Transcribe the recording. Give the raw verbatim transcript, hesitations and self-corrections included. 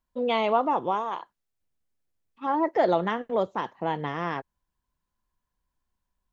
ไงว่าแบบว่าถ้าถ้าเกิดเรานั่งรถสาธารณะ